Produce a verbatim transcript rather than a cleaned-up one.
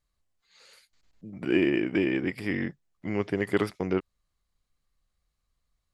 de, de, de que uno tiene que responder